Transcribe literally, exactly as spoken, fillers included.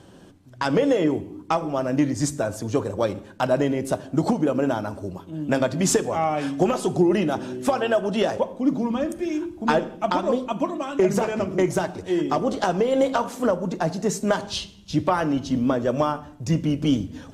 amene yo akumana ndi resistance kuchokera kwa ine adanenetsa ndikubira mane anankuma mm. nangati bisepo koma so gulu lina fanena kuti yayi kuli gulu ma M P abono abono ma exactly, exactly. Eh. akuti amene akufuna kuti achite snatch chipani chimanja mwa D P P